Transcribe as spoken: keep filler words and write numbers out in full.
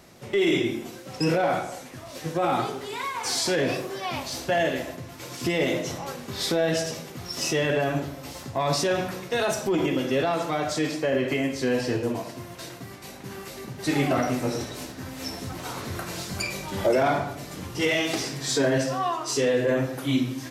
I raz, dwa, trzy, cztery, pięć, sześć, siedem, osiem. Teraz płynnie będzie. Raz, dwa, trzy, cztery, pięć, sześć, siedem, osiem. Czyli taki sposób. Dobra? pięć, sześć, siedem i